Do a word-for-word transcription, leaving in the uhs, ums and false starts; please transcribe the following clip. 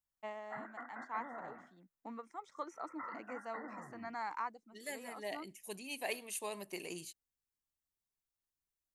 م مش عارفة أوي فيه، وما بافهمش خالص أصلًا في الأجازة، وحاسة إن أنا قاعدة في لا، لا، مسؤولية لا، أصلًا. أنتِ خديني في أي مشوار ما تقلقيش.